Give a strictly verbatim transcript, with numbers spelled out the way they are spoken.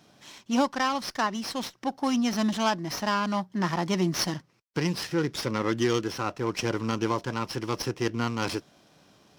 Jeho královská výsost pokojně zemřela dnes ráno na hradě Windsor. Princ Filip se narodil desátého června devatenáct set dvacet jedna na řece